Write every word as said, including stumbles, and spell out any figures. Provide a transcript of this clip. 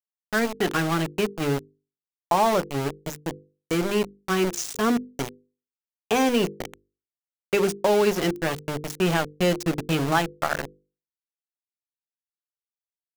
encouragement I want to give you, all of you, is that they need to find something, anything. It was always interesting to see how kids who became lifeguards